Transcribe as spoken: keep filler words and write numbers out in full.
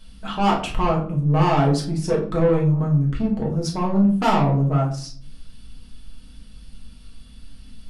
hodgepodge of lies we set going among the people has fallen foul of us.